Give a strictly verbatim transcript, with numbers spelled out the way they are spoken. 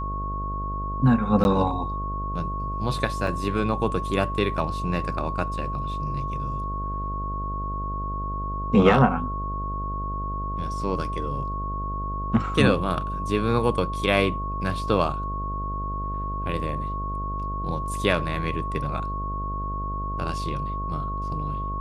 なるほど。まあ、もしかしたら自分のこと嫌ってるかもしんないとか分かっちゃうかもしんないけど。嫌だな。いや、そうだけど。けどまあ、自分のこと嫌いな人は、あれだよね。もう付き合うのやめるっていうのが正しいよね。まあ、その